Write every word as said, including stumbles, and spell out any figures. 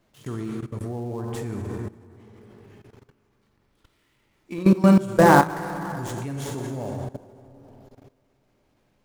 history of World War Two. England's back was against the wall.